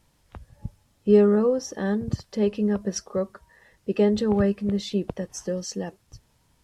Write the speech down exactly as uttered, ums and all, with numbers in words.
He arose and, taking up his crook, began to awaken the sheep that still slept.